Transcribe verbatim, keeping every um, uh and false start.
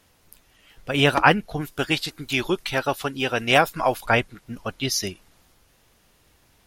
Bei ihrer Ankunft berichteten die Rückkehrer von ihrer nervenaufreibenden Odyssee.